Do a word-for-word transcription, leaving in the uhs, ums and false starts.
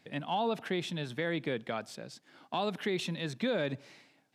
And all of creation is very good, God says. All of creation is good,